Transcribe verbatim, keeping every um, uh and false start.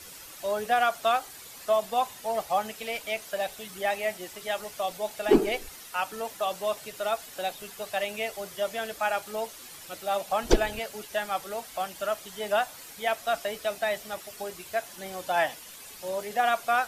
और इधर आपका टॉप बॉक्स और हॉर्न के लिए एक सेलेक्ट स्विच दिया गया है। जैसे कि आप लोग टॉप बॉक्स चलाएंगे आप लोग टॉप बॉक्स की तरफ सेलेक्ट स्विच को करेंगे और जब भी हमने पार आप लोग मतलब हॉर्न चलाएंगे उस टाइम आप लोग हॉर्न तरफ कीजिएगा, ये आपका सही चलता है, इसमें आपको कोई दिक्कत नहीं होता है। और इधर आपका